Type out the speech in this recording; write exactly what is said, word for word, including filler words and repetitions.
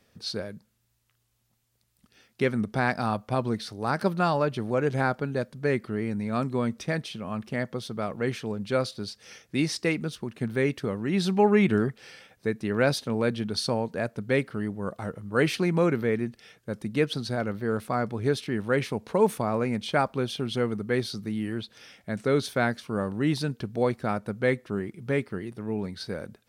said. Given the uh, public's lack of knowledge of what had happened at the bakery and the ongoing tension on campus about racial injustice, these statements would convey to a reasonable reader that the arrest and alleged assault at the bakery were racially motivated, that the Gibsons had a verifiable history of racial profiling and shoplifters over the base of the years, and those facts were a reason to boycott the bakery, bakery, the ruling said.